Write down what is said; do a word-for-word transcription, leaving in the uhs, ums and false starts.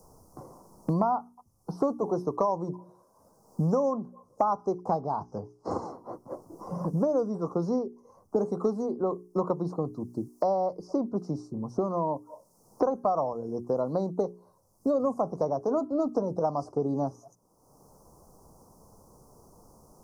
Ma sotto questo Covid non fate cagate. Ve lo dico così perché così lo, lo capiscono tutti. È semplicissimo, sono tre parole letteralmente. No, non fate cagate, non, non tenete la mascherina.